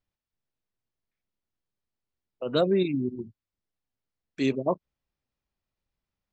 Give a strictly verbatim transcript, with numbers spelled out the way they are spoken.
فده بي- بيبقى